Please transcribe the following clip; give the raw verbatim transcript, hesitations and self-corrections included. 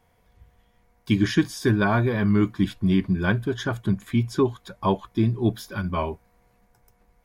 Die geschützte Lage ermöglicht neben Landwirtschaft und Viehzucht auch den Obstanbau.